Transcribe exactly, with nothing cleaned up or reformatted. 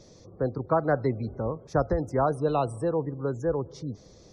Pentru carnea de vită, și atenție, azi e la zero virgulă zero cinci